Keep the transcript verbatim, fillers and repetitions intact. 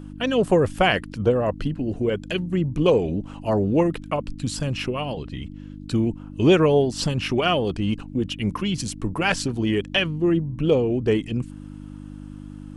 I know for a fact there are people who at every blow are worked up to sensuality, to literal sensuality which increases progressively at every blow they inflict.